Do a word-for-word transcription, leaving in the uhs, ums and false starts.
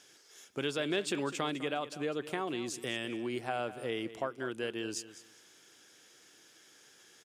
But as I mentioned, we're trying to get out to the other counties, and we have a partner that is